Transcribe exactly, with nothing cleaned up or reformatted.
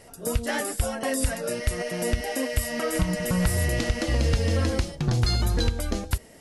Muchachos con esa